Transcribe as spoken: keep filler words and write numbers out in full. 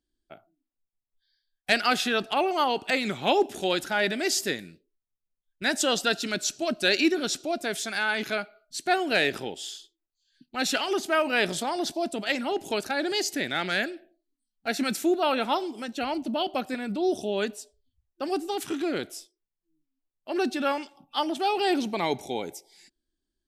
En als je dat allemaal op één hoop gooit, ga je de mist in. Net zoals dat je met sporten, iedere sport heeft zijn eigen spelregels. Maar als je alle spelregels van alle sporten op één hoop gooit, ga je de mist in. Amen. Als je met voetbal je hand, met je hand de bal pakt en in het doel gooit, dan wordt het afgekeurd. Omdat je dan alle spelregels op een hoop gooit.